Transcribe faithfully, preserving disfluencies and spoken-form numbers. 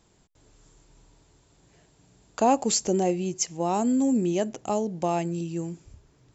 как установить ванну мед албанию